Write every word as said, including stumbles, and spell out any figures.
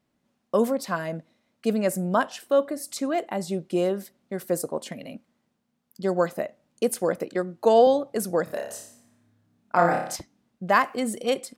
Over time, giving as much focus to it as you give your physical training. You're worth it. It's worth it. Your goal is worth it. All right. That is it